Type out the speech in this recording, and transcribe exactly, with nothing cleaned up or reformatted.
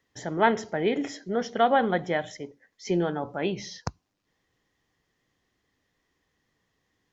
Semblants perills no es troba en l'exèrcit, sinó en el país.